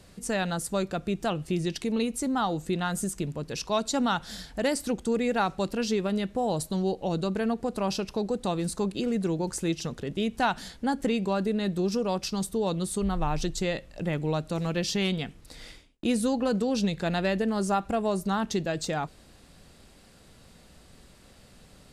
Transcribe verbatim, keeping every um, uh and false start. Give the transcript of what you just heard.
na svoj kapital fizičkim licima u finansijskim poteškoćama restrukturira potraživanje po osnovu odobrenog potrošačkog gotovinskog ili drugog sličnog kredita na tri godine dužu ročnost u odnosu na važeće regulatorno rešenje. Iz ugla dužnika navedeno zapravo znači da će